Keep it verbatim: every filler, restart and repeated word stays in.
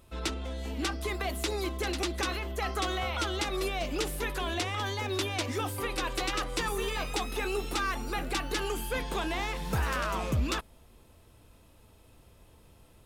N'a qu'un bête dignité pour carrer tête en l'air. En l'air mié, nous fait qu'en l'air. En l'air mié, yo fait qu'à terre. À terre oui, combien nous pas admettre, garder nous fait connaître.